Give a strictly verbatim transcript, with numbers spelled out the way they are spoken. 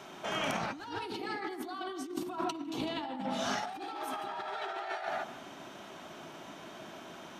Let me hear it as loud as you fucking can.